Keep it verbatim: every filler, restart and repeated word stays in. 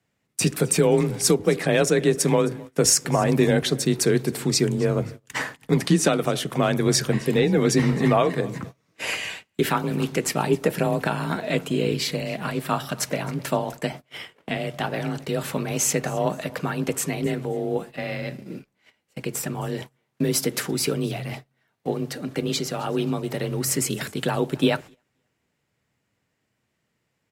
die Situation so prekär, sage ich jetzt einmal, dass Gemeinden in nächster Zeit sollten fusionieren. Und gibt es allenfalls schon Gemeinden, die sich benennen können, die sie im, im Auge haben? Ich fange mit der zweiten Frage an. Die ist äh, einfacher zu beantworten. Äh, da wäre natürlich vermessen, da eine Gemeinde zu nennen, die, äh, sage jetzt einmal, müsste fusionieren. Und, und dann ist es ja auch immer wieder eine Aussensicht. Ich glaube, die